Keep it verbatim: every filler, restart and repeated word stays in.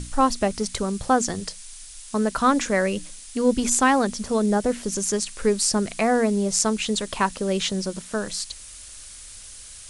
prospect is too unpleasant. On the contrary, you will be silent until another physicist proves some error in the assumptions or calculations of the first.